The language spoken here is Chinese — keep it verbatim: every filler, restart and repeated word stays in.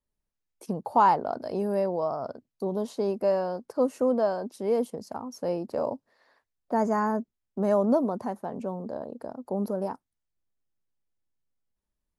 挺快乐的，因为我读的是一个特殊的职业学校，所以就大家没有那么太繁重的一个工作量。